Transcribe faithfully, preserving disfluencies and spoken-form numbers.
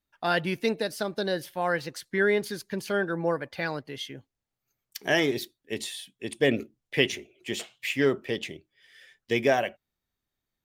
Uh, do you think that's something as far as experience is concerned or more of a talent issue? I think it's, it's, it's been pitching, just pure pitching. They got to